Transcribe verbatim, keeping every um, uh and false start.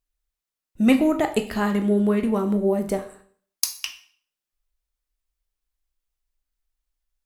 Mĩgũnda ĩkarĩmwo mweri wa mũgwanja.